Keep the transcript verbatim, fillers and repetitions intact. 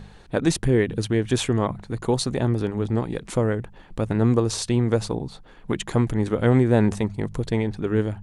At this period, as we have just remarked, the course of the Amazon was not yet furrowed by the numberless steam vessels which companies were only then thinking of putting into the river.